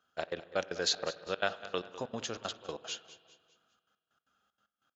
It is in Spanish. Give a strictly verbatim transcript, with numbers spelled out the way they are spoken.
La parte desarrolladora produjo muchos más juegos.